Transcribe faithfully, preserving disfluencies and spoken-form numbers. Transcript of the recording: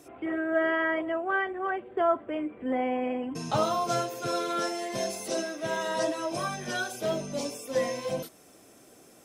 To ride a one-horse open sleigh. Oh, what fun it is to ride a one-horse open sleigh.